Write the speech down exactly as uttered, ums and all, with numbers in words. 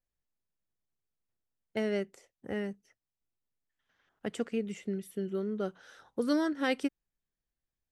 Evet, evet. Ha, çok iyi düşünmüşsünüz onu da. O zaman herkes